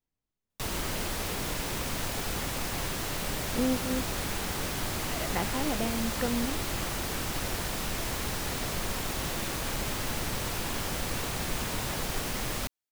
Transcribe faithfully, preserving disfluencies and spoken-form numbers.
Ừm, ừm. Đại khái là đang cân nhắc.